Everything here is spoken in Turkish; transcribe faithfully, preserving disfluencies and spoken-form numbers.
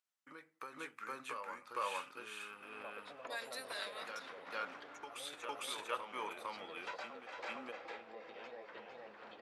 Büyümek bence büyük, bence büyük bir avantaj. Ee, bence de evet. Yani, yani çok sıcak, çok sıcak bir ortam oluyor. Bilmiyorum.